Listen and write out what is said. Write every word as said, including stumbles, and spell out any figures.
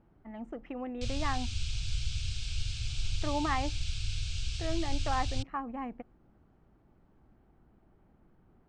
อ่านหนังสือพิมพ์วันนี้หรือยังรู้ไหมเรื่องนั้นกลายเป็นข่าวใหญ่ไป